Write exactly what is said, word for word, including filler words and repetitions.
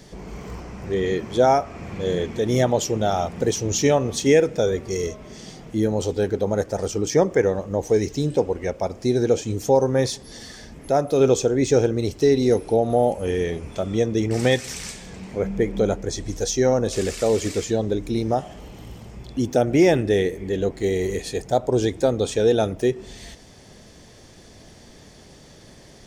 Eh, ya eh, teníamos una presunción cierta de que íbamos a tener que tomar esta resolución, pero no, no fue distinto, porque a partir de los informes, tanto de los servicios del Ministerio como eh, también de INUMET, respecto de las precipitaciones, el estado de situación del clima, y también de, de lo que se está proyectando hacia adelante,